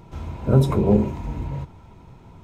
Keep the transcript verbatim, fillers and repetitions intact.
That's cool.